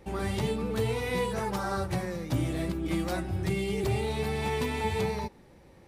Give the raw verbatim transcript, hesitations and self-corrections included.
மேகமாக இறங்கி வந்தீரே.